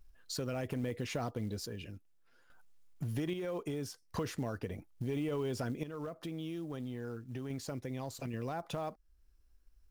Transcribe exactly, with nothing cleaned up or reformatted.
so that I can make a shopping decision. Video is push marketing. Video is I'm interrupting you when you're doing something else on your laptop.